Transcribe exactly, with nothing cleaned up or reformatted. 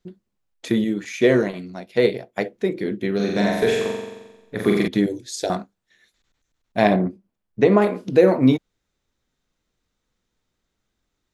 to you sharing like, hey, I think it would be really beneficial if we could do some. And they might, they don't need